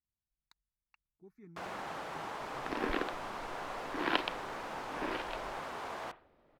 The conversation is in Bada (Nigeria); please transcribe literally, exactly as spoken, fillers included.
kofi